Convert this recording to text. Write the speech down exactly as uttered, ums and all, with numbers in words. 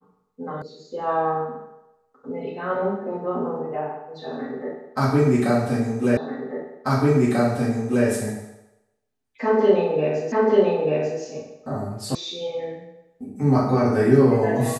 No, penso sia americano, credo, non ho idea, sinceramente. Ah, quindi canta in inglese. Ah, quindi canta in inglese. Canta in inglese, canta in inglese, sì. Ah, so. Ma guarda, io